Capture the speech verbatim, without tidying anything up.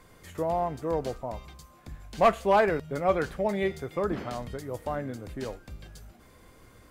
Strong, durable pump. Much lighter than other twenty-eight to thirty pounds that you'll find in the field.